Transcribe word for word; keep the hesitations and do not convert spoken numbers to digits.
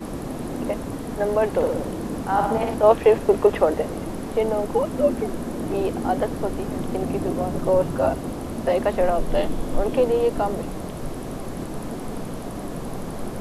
ठीक है। नंबर दो, आपने सॉफ्ट ड्रिंक्स बिल्कुल छोड़ देने। जिन लोगों को सॉफ्ट ड्रिंक्स की आदत होती है, जिनकी जुबान को उसका जायका चढ़ा होता है, उनके लिए ये काम है।